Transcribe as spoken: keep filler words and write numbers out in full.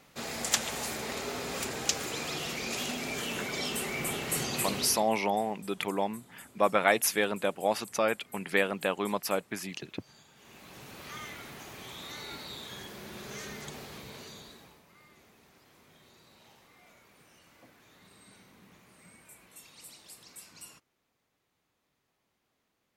Von Saint-Jean-de-Tholome war bereits während der Bronzezeit und während der Römerzeit besiedelt.